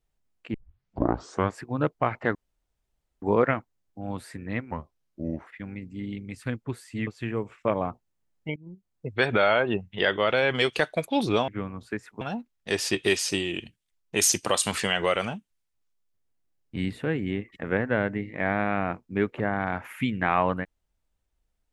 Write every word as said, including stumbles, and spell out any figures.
Que passou a segunda parte agora no cinema, o filme de Missão Impossível, você já ouviu falar? Sim, é verdade. E agora é meio que a conclusão, Eu não sei se você... né? Esse, esse, esse próximo filme agora, né? Isso aí, é verdade. É a, meio que a final, né?